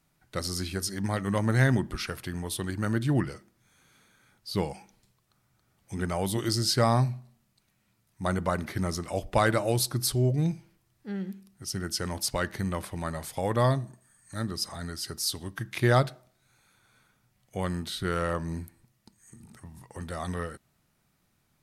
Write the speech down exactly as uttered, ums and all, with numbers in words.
Dass sie sich jetzt eben halt nur noch mit Helmut beschäftigen muss und nicht mehr mit Jule. So. Und genauso ist es ja, meine beiden Kinder sind auch beide ausgezogen. Mhm. Es sind jetzt ja noch zwei Kinder von meiner Frau da. Das eine ist jetzt zurückgekehrt. Und, ähm, und der andere